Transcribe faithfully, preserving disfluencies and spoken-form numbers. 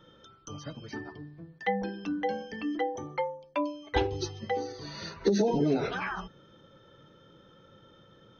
我才不会上当。都说不用啊。